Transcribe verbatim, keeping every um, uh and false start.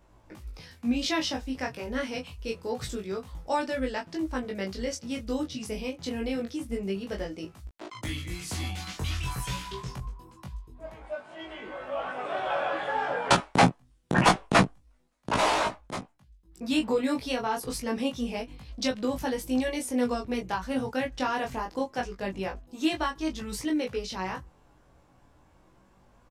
मीशा शफी का कहना है कि कोक स्टूडियो और द रिलक्टेंट फंडामेंटलिस्ट ये दो चीजें हैं जिन्होंने उनकी जिंदगी बदल दी। ये गोलियों की आवाज उस लम्हे की है जब दो फलस्तीनियों ने सिनेगोग में दाखिल होकर चार अफराद को कत्ल कर दिया। ये वाकया जेरूसलम में पेश आया